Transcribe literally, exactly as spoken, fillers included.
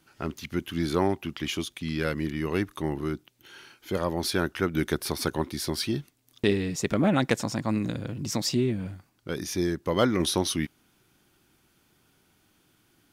un petit peu tous les ans, toutes les choses qu'il y a à améliorer quand on veut faire avancer un club de quatre cent cinquante licenciés. Et c'est pas mal, hein, quatre cent cinquante euh, licenciés. Euh... Ouais, c'est pas mal dans le sens où